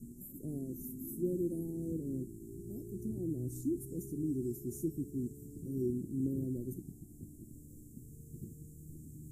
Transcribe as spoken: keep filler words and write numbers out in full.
uh, sweated out. And at the time, now, she expressed to me that it was specifically a man that was